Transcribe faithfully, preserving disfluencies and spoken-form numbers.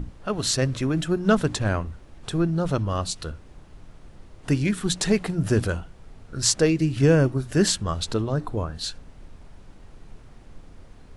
I will send you into another town, to another master." The youth was taken thither, and stayed a year with this master likewise.